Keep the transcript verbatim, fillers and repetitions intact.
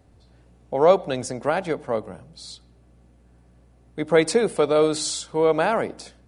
or openings in graduate programs. We pray too for those who are married